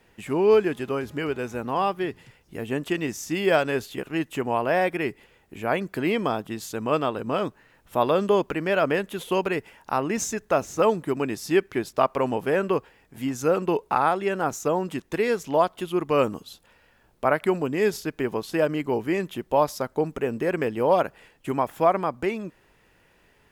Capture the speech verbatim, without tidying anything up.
julho de dois mil e dezenove e a gente inicia neste ritmo alegre, já em clima de semana alemã, falando primeiramente sobre a licitação que o município está promovendo visando a alienação de três lotes urbanos. Para que o munícipe, você amigo ouvinte, possa compreender melhor, de uma forma bem